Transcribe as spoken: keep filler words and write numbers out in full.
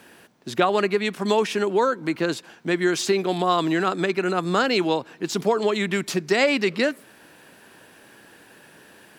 Does God want to give you a promotion at work because maybe you're a single mom and you're not making enough money? Well, it's important what you do today to get